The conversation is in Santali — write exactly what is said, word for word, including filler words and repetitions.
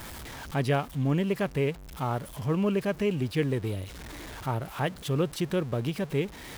ᱟᱡᱟᱜ ᱢᱚᱱᱮ ᱞᱮᱠᱟᱛᱮ ᱟᱨ ᱦᱚᱲᱢᱚ ᱞᱮᱠᱟᱛᱮ ᱞᱤᱪᱟᱹᱲ ᱞᱮᱫᱮᱭᱟᱭ ᱟᱨ ᱟᱡ ᱪᱚᱞᱚᱛ ᱪᱤᱛᱟᱹᱨ ᱵᱟᱹᱜᱤ ᱠᱟᱛᱮ